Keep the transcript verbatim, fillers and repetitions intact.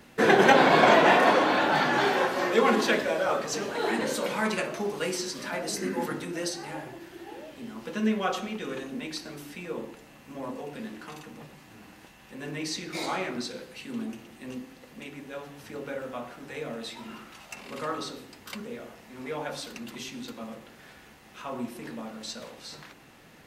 They want to check that out, because they're like, man, it's so hard, you got to pull the laces and tie the sleeve over and do this, and yeah. You know, but then they watch me do it, and it makes them feel more open and comfortable. And then they see who I am as a human, and maybe they'll feel better about who they are as human, regardless of who they are. You know, we all have certain issues about how we think about ourselves.